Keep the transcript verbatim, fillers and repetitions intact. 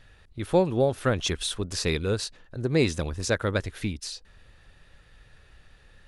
He formed warm friendships with the sailors and amazed them with his acrobatic feats.